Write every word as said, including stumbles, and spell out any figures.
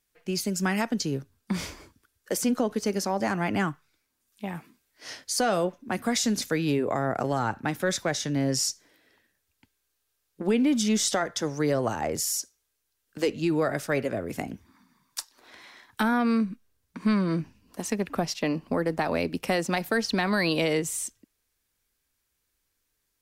these things might happen to you. A sinkhole could take us all down right now. Yeah. So my questions for you are a lot. My first question is, when did you start to realize that you were afraid of everything? Um, hmm. That's a good question, worded that way, because my first memory is